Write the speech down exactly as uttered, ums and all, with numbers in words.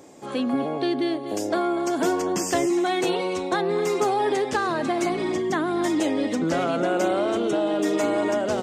முட்டுது கண்மணி அன்போடு காதலன் நான் எழுதும்